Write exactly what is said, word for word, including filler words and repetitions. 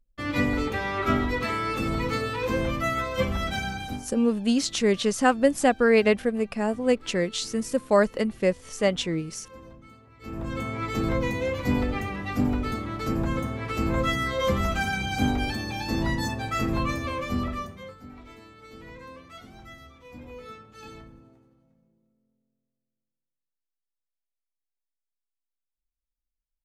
Some of these churches have been separated from the Catholic Church since the fourth and fifth centuries.